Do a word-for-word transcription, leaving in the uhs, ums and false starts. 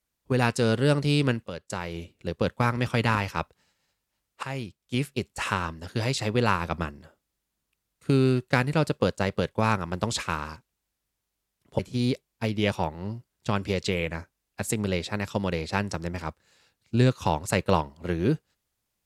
เวลาเจอเรื่องที่มันเปิดใจหรือเปิดกว้างไม่ค่อยได้ครับให้ give it time นะคือให้ใช้เวลากับมันคือการที่เราจะเปิดใจเปิดกว้างอ่ะมันต้องช้าผมที่ไอเดียของจอห์น เพียเจนะ assimilation accommodation จำได้ไหมครับเลือกของใส่กล่องหรือ